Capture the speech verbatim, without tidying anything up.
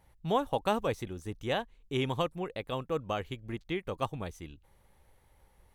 মই সকাহ পাইছিলোঁ যেতিয়া এই মাহত মোৰ একাউণ্টত বাৰ্ষিক বৃত্তিৰ টকা সোমাইছিল।